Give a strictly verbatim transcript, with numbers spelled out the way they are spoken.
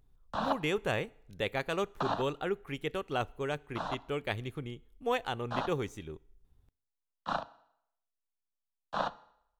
মোৰ দেউতাই ডেকাকালত ফুটবল আৰু ক্ৰিকেটত লাভ কৰা কৃতিত্বৰ কাহিনী শুনি মই আনন্দিত হৈছিলোঁ।